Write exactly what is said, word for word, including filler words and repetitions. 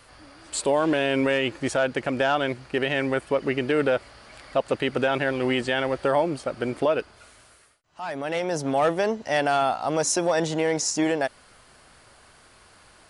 storm, and we decided to come down and give a hand with what we can do to help the people down here in Louisiana with their homes that have been flooded. Hi, my name is Marvin, and uh, I'm a civil engineering student at